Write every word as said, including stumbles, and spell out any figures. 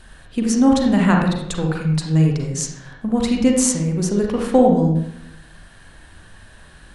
He was not in the habit of talking to ladies, and what he did say was a little formal.